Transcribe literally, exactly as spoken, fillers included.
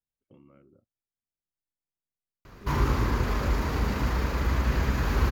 onlarda.